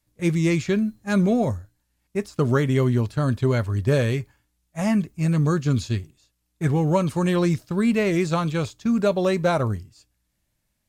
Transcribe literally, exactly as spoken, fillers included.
aviation, and more. It's the radio you'll turn to every day and in emergencies. It will run for nearly three days on just two double A batteries.